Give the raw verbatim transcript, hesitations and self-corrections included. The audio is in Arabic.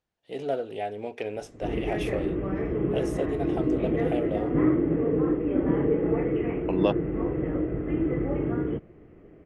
إلا ال يعني ممكن الناس الدحيحة شوية، بس أدينا الحمد لله بنحاول أهو. والله.